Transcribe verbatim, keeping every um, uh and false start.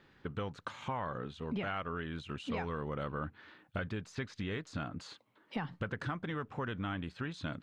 that builds cars or yeah. batteries or solar yeah. or whatever, uh, did sixty-eight cents. Yeah. But the company reported ninety-three cents.